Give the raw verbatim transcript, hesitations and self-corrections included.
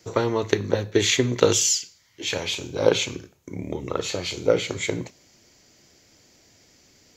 paima taip apie šimtas šešiasdešimt, būna šešiasdešimt šimtas.